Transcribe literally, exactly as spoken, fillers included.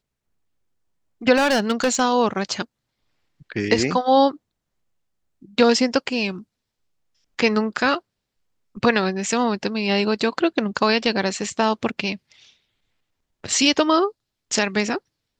Yo la verdad nunca he estado borracha. Ok, Es como, yo siento que, que nunca, bueno, en este momento de mi vida digo, yo creo que nunca voy a llegar a ese estado porque sí he tomado cerveza,